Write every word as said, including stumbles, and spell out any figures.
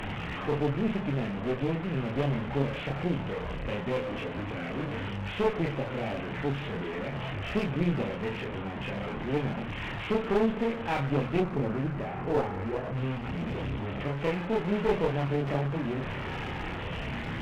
Dopo due settimane gli agenti non abbiamo ancora saputo dai vertici arbitrali se questa frase fosse vera, se Guida avesse pronunciato oppure no, se Conte abbia detto la verità o abbia mentito. Nel frattempo Guida è tornato in campo ieri.